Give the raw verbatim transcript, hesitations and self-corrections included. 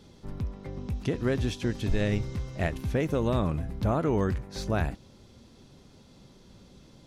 Get registered today at faithalone dot org slash